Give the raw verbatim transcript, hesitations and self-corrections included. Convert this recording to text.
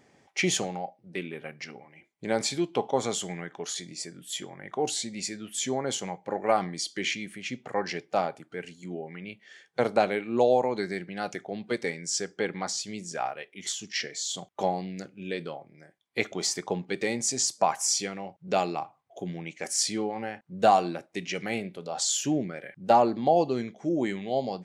Ci sono delle ragioni. Innanzitutto, cosa sono i corsi di seduzione? I corsi di seduzione sono programmi specifici progettati per gli uomini per dare loro determinate competenze per massimizzare il successo con le donne. E queste competenze spaziano dalla comunicazione, dall'atteggiamento da assumere, dal modo in cui un uomo